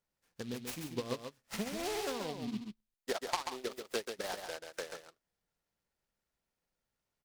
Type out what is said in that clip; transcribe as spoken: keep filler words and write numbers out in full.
that makes you love Him. Yeah,